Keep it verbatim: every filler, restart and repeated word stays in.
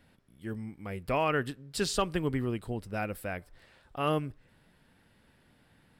you're my daughter. Just something would be really cool to that effect. Um,